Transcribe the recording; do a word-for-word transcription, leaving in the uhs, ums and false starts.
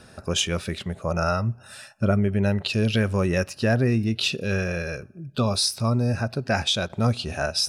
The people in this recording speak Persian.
نقاشی‌ها فکر میکنم دارم میبینم که روایتگر یک داستان حتی دهشتناکی هست